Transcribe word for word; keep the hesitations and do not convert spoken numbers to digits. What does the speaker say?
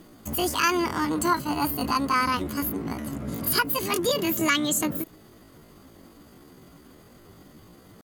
sich an und hoffe, dass der dann da reinpassen wird. Was hat sie von dir, das lange Schatz?